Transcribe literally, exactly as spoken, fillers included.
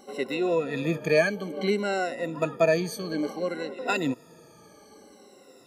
El objetivo es ir creando un clima en Valparaíso de mejor ánimo.